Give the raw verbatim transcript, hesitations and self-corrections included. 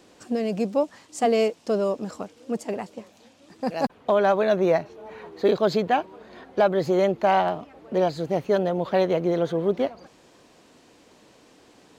en equipo sale todo mejor. Muchas gracias. Hola, buenos días. Soy Josita, la presidenta de la Asociación de Mujeres de aquí de Los Urrutia.